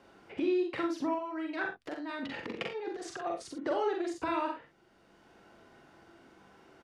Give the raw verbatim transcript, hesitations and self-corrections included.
He comes roaring up the land, the King of the Scots, with all of his power.